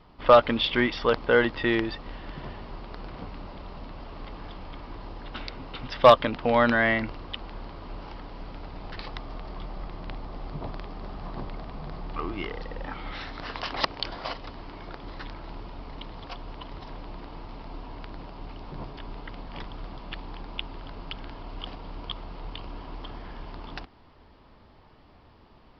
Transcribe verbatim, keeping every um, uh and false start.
fucking Street Slick thirty-twos. It's fucking pouring rain. Oh yeah.